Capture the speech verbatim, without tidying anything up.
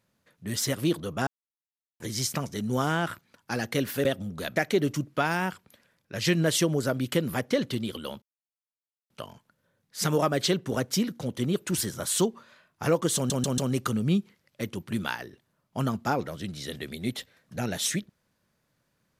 de servir de base à la résistance des Noirs à laquelle fait Mugabe. Attaquée de toutes parts, la jeune nation mozambicaine va-t-elle tenir longtemps? Samora Machel pourra-t-il contenir tous ces assauts alors que son, son, son économie est au plus mal? On en parle dans une dizaine de minutes dans la suite